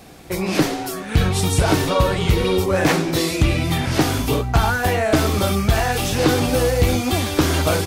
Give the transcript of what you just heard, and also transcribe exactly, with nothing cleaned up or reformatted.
Since I thought you and me, well, I am imagining